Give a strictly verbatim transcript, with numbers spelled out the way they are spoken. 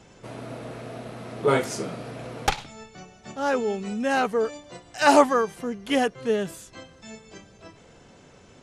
Like so. I will never, ever forget this.